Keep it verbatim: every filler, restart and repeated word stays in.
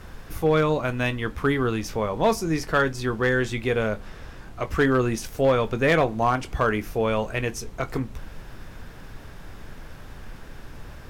foil and then your pre-release foil. Most of these cards, your rares, you get a a pre-release foil, but they had a launch party foil, and it's a com-